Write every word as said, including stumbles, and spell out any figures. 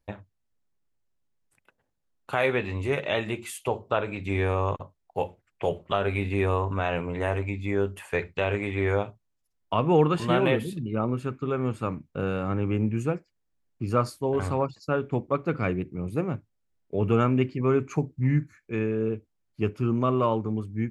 Kaybedince eldeki stoklar gidiyor. O toplar gidiyor, mermiler gidiyor, tüfekler gidiyor. Abi orada şey Bunların oluyor değil hepsi. mi? Yanlış hatırlamıyorsam e, hani beni düzelt. Biz aslında o Hı. savaşta sadece toprak da kaybetmiyoruz değil mi? O dönemdeki böyle çok büyük e, yatırımlarla aldığımız büyük